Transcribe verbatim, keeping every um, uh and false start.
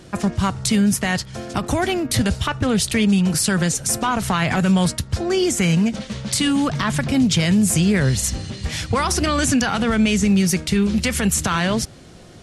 For pop tunes that, according to the popular streaming service Spotify, are the most pleasing to African Gen Zers. We're also going to listen to other amazing music too, different styles.